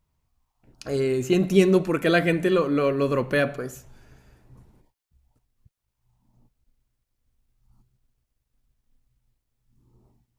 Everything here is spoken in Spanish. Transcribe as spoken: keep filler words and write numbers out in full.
Eh, sí entiendo por qué la gente lo, lo, lo dropea, pues.